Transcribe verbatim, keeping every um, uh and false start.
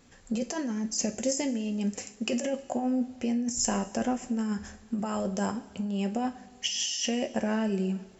Детонация при замене гидрокомпенсаторов на балда неба Шерали.